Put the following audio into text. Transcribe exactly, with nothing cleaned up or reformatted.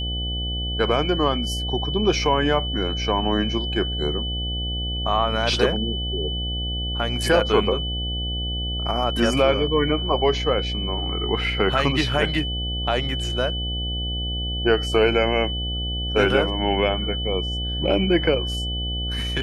Ya ben de mühendislik okudum da şu an yapmıyorum. Şu an oyunculuk yapıyorum. Aa, nerede? İşte bunu yapıyorum. Hangi dizilerde oynadın? Aa, dizilerde de oynadım da boş ver şimdi onları. Boş ver. Hangi konuşma. hangi hangi diziler? Yok, söylemem. Söylemem, o bende kalsın. Bende kalsın.